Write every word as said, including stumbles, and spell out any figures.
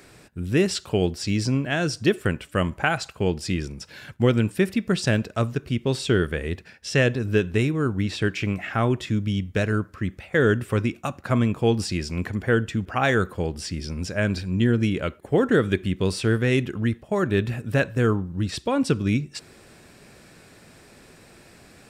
This cold season as different from past cold seasons. More than fifty percent of the people surveyed said that they were researching how to be better prepared for the upcoming cold season compared to prior cold seasons, and nearly a quarter of the people surveyed reported that they're responsibly